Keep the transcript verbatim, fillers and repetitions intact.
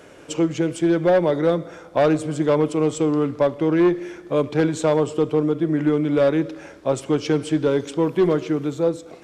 Წყობის შემცირებაა, მაგრამ არის მისი გამოწონასწორებელი ფაქტორი, მთელი სამას ოცდათორმეტი მილიონი ლარით, ასე ვთქვათ, შემცირდა ექსპორტი, მაშინ, როდესაც